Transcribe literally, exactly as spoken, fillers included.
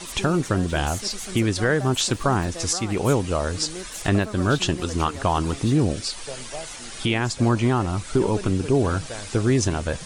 turned from the baths, he was very much surprised to see the oil jars, and that the merchant was not gone with the mules. He asked Morgiana, who opened the door, the reason of it.